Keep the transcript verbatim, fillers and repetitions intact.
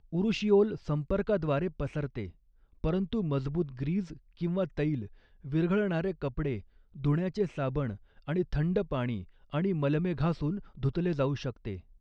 Urushiol संपर्काद्वारे पसरते, परंतु मजबूत ग्रीज किंवा तैल, विरघळणारे कपडे, धुण्याचे साबण आणि थंड पाणी आणि मलमे घासून धुतले जाऊ शकते.